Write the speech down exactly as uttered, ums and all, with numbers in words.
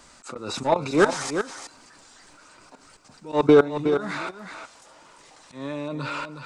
For the small gear, here, ball bearing here, and